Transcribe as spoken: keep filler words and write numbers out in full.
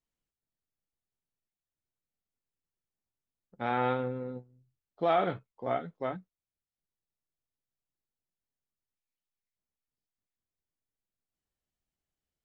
Ah, claro, claro, claro.